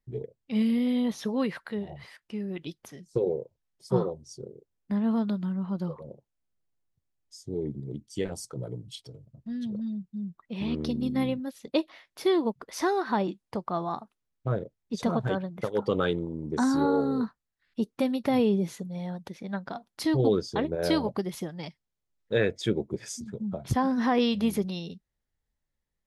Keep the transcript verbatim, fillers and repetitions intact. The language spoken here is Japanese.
で、ええ、すごい普及、普あ、及率。そう、そうあ、なんですよ。なるほど、なるほど。だから、すごいね、行きやすくなりましたよ、こっうんちは。うんうん。うえー、気になりん。ます。え、中国、上海とかははい。行ったことあ上海行っるんですか？たことないんですよ。ああー、行ってみたいですね、私。なんか、中国、そうですよあれ中ね。国ですよね。ええ、中国ですね。うんうん、はい。上海ディズうん。ニ